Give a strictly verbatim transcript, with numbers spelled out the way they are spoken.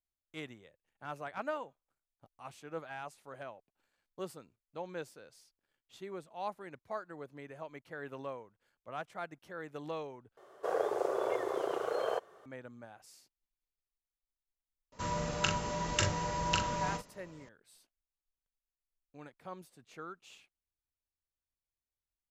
idiot. And I was like, I know. I should have asked for help. Listen, don't miss this. She was offering to partner with me to help me carry the load, but I tried to carry the load, made a mess. The past ten years, when it comes to church,